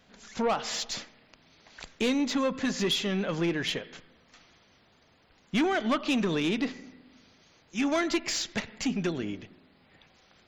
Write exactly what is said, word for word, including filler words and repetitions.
thrust into a position of leadership. You weren't looking to lead. You weren't expecting to lead.